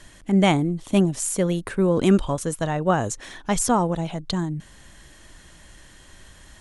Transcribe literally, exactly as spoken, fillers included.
And then, thing of silly, cruel impulses that I was, I saw what I had done.